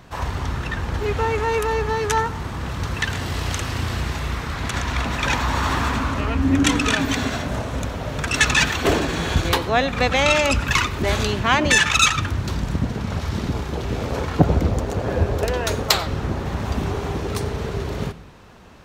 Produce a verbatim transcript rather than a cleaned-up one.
Iba, iba, iba, iba, iba. Llegó el bebé de mi honey.